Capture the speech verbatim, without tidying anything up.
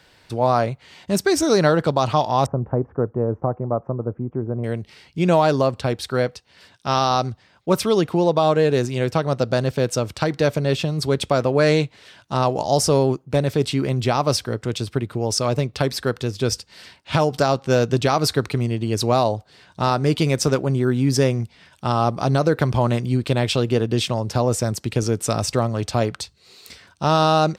why. And it's basically an article about how awesome TypeScript is, talking about some of the features in here. And, you know, I love TypeScript. Um, what's really cool about it is, you know, talking about the benefits of type definitions, which, by the way, uh, will also benefit you in JavaScript, which is pretty cool. So I think TypeScript has just helped out the, the JavaScript community as well, uh, making it so that when you're using uh, another component, you can actually get additional IntelliSense because it's uh, strongly typed. Um,